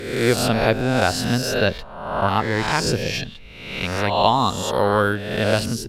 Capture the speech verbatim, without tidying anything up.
We have some type of investments that are not very tax efficient. Things like bonds or investments